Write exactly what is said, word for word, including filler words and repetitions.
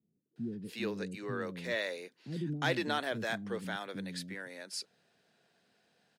feel that you are okay. I did not have that profound of an experience.